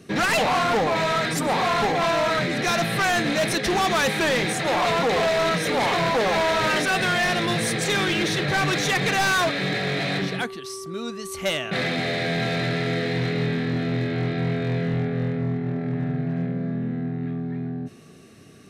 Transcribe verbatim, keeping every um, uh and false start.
Right? Smart boy, smart boy. He's got a friend that's a chihuahua, I think. Smart boy, smart boy. There's other animals too. You should probably check it out. Sharks are smooth as hell.